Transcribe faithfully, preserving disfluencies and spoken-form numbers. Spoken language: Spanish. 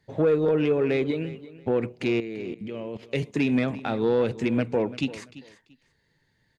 juego League of Legends porque yo streameo, hago streamer por Kick.